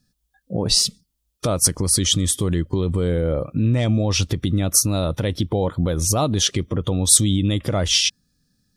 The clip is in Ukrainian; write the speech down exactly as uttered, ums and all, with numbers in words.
Ось. Та, це класична історія, коли ви не можете піднятися на третій поверх без задишки, при тому свої найкращі